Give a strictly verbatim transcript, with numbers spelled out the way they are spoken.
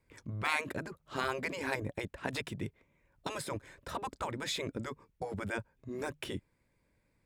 Bank ꯑꯗꯨ ꯍꯥꯡꯒꯅꯤ ꯍꯥꯏꯅ ꯑꯩ ꯊꯥꯖꯈꯤꯗꯦ, ꯑꯃꯁꯨꯡ ꯊꯕꯛ ꯇꯧꯔꯤꯕꯁꯤꯡ ꯑꯗꯨ ꯎꯕꯗ ꯉꯛꯈꯤ꯫